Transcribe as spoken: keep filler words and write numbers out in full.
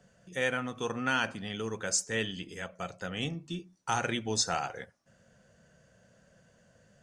Erano tornati nei loro castelli e appartamenti a riposare.